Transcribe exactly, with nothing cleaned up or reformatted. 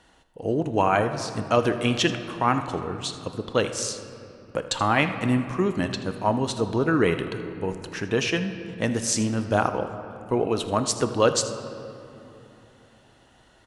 old wives and other ancient chroniclers of the place. But time and improvement have almost obliterated both the tradition and the scene of battle for what was once the blood